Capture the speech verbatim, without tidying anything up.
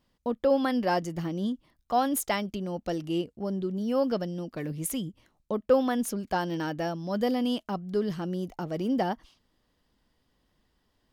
Ottoman ರಾಜಧಾನಿ ಕಾನ್‌ಸ್ಟಾಂಟಿನೋಪಲ್‌ಗೆ ಒಂದು ನಿಯೋಗವನ್ನು ಕಳುಹಿಸಿ, ಒಟ್ಟೋಮನ್ ಸುಲ್ತಾನನಾದ ಮೊದಲನೇ ಅಬ್ದುಲ್ ಹಮೀದ್ ಅವರಿಂದ